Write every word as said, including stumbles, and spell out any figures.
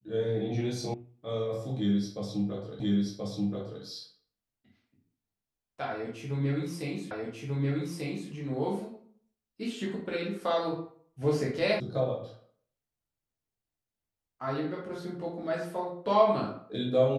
é, em direção à fogueira, esse passinho para trás. Fogueira, esse passinho para trás. Tá, eu tiro o meu incenso, aí eu tiro o meu incenso de novo, estico pra ele e falo, você quer? Fica calado. Aí eu me aproximo um pouco mais e falo, toma! Ele dá um